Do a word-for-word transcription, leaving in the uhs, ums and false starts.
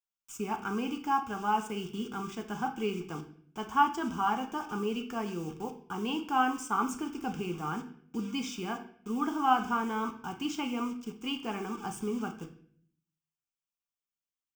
स्य अमेरिका प्रवासैः अंशतः प्रेरितं, तथा च भारत अमेरिकयोः अनेकान् सांस्कृतिकभेदान् उद्दिश्य रूढवादानाम् अतिशयं चित्रीकरणम् अस्मिन् वर्तते।